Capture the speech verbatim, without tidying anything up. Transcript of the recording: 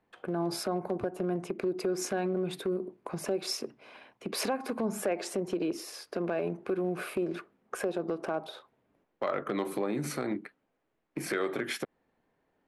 porque não são completamente tipo do teu sangue, mas tu consegues, tipo, será que tu consegues sentir isso também por um filho que seja adotado? Claro que eu não falei em sangue, isso é outra questão.